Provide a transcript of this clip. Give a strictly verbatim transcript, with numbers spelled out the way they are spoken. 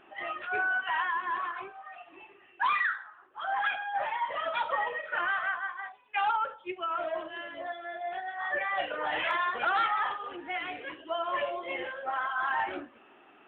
Oh, that you won't cry.